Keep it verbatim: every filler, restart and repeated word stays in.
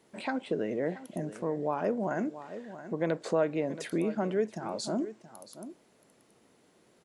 calculator, and for y one, we're going to plug in three hundred thousand.